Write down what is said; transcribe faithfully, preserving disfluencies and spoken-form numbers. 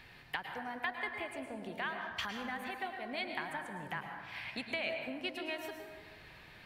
낮 동안 따뜻해진 공기가 밤이나 새벽에는 낮아집니다. 이때 공기 중에 습